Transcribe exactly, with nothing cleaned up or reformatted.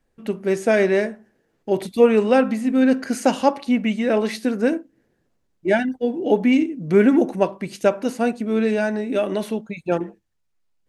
YouTube vesaire o tutorial'lar bizi böyle kısa hap gibi bilgiye alıştırdı. Yani o, o bir bölüm okumak bir kitapta sanki böyle yani ya nasıl okuyacağım?